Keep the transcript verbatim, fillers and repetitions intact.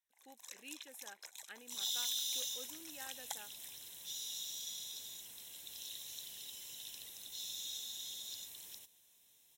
खूब रीच आसा आनी म्हाका त्यो अजून याद आसा.